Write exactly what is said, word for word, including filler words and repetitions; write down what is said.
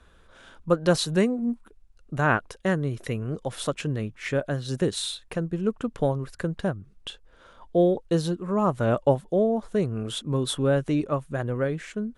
But does think that anything of such a nature as this can be looked upon with contempt? Or is it rather of all things most worthy of veneration?